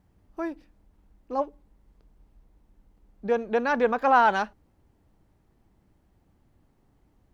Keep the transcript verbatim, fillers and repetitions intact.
เฮ้ยแล้วเดือนเดือนหน้าเดือนมกรานะ